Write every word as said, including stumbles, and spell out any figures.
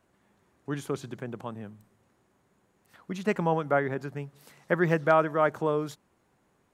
We're just supposed to depend upon Him. Would you take a moment and bow your heads with me? Every head bowed, every eye closed.